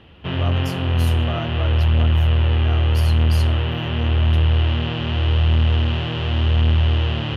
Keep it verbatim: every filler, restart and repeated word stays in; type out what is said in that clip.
Robinson was survived by his wife, Alice, and his son, David.